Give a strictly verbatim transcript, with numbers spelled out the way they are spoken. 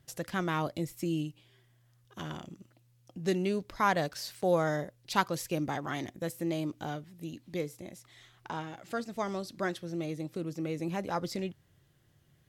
to come out and see um, the new products for Chocolate Skin by Rina. That's the name of the business. Uh, first and foremost, brunch was amazing. Food was amazing. Had the opportunity